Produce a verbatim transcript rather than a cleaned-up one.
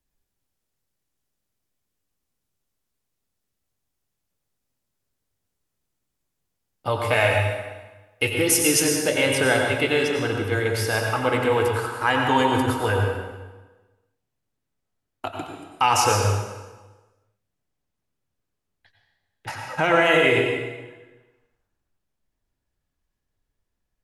Okay. If this isn't the answer I think it is, I'm going to be very upset. I'm going to go with, I'm going with Klim. Uh, awesome. Hooray.